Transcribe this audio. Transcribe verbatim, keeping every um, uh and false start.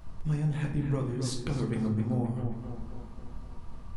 My unhappy brother is coloring a bit more.